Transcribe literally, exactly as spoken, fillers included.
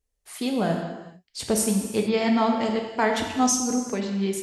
Fila? Tipo assim, ele é, no... ele é parte do nosso grupo hoje em dia.